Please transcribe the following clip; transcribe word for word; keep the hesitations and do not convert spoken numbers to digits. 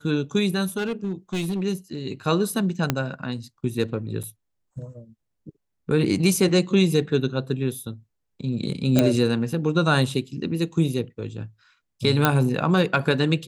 Q- Quizden sonra bu quizin bir de e, kalırsan bir tane daha aynı quiz yapabiliyorsun. Hmm. Böyle lisede quiz yapıyorduk hatırlıyorsun. İng- Evet. İngilizce'de mesela. Burada da aynı şekilde bize quiz yapıyor hoca. Kelime Hmm. hazır ama akademik